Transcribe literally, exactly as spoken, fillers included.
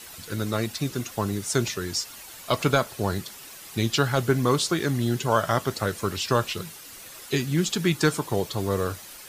in the nineteenth and twentieth centuries. Up to that point, nature had been mostly immune to our appetite for destruction. It used to be difficult to litter,